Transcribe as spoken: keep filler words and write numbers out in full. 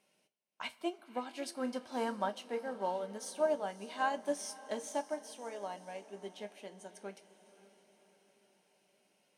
I think Roger's going to play a much bigger role in this storyline. We had this a separate storyline, right, with Egyptians that's going to